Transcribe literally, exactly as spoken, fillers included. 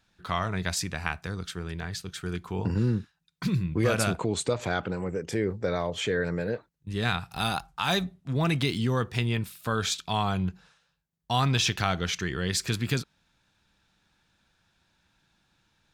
car, and I got to see the hat there. Looks really nice. Looks really cool. Mm-hmm. We but, got some uh, cool stuff happening with it too that I'll share in a minute. Yeah. Uh, I want to get your opinion first on, on the Chicago street race. Cause, because